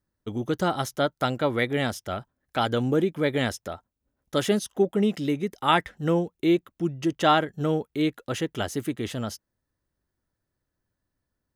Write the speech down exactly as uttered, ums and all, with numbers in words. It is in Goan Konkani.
लघुकथा आसतात तांकां वेगळें आसता, कादंबरीक वेगळें आसता. तशेंच कोंकणीक लेगीत आठ णव एक पुज्य चार णव एक अशें क्लासिफिकेशन आसता.